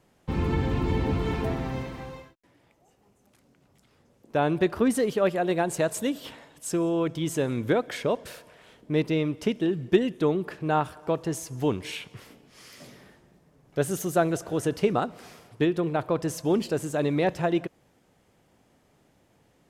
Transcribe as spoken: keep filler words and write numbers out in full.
Dann begrüße ich euch alle ganz herzlich zu diesem Workshop mit dem Titel Bildung nach Gottes Wunsch. Das ist sozusagen das große Thema, Bildung nach Gottes Wunsch. Das ist eine mehrteilige